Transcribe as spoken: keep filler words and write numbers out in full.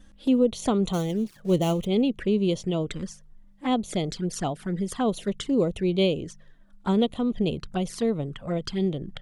He would sometimes, without any previous notice, absent himself from his house for two or three days, unaccompanied by servant or attendant.